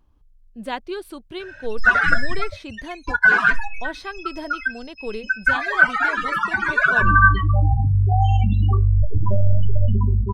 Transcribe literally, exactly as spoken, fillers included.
জাতীয় supreme court মুরের সিদ্ধান্তকে অসাংবিধানিক মনে করে জানুয়ারিতে হস্তক্ষেপ করে।